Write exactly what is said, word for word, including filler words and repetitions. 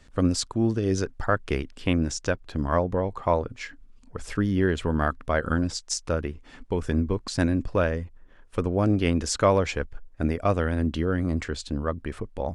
From the school days at Parkgate came the step to Marlborough College, where three years were marked by earnest study, both in books and in play, for the one gained a scholarship and the other an enduring interest in rugby football.